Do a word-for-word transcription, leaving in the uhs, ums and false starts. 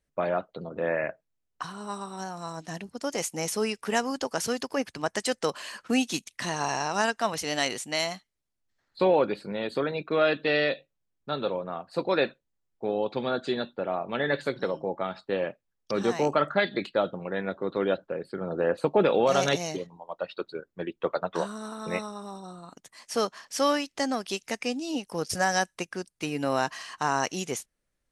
ぱいあったので、ああ、なるほどですね。そういうクラブとかそういうとこ行くとまたちょっと雰囲気変わるかもしれないですね。そうですね。それに加えて、なんだろうな、そこで、こう、友達になったら、まあ、連絡先とか交うん。換して、旅はい。行から帰ってきた後も連絡を取り合ったりするので、そこで終わええ、らないっていうのええ。もまた一つメリットかなとは思いますね。ああ、そう、そういったのをきっかけに、こう、つながっていくっていうのは、ああ、いいです